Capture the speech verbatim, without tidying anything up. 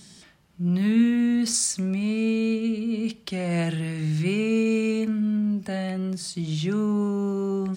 Nu smeker vindens ljus